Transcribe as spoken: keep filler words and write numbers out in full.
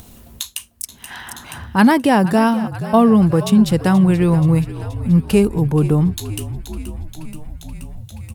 anaghị aga ọrụ ụbọchị ncheta nnwere onwe nke obodo m.